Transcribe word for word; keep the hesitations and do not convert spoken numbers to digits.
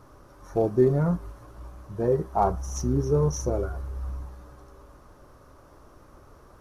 For dinner, they add Caesar salad.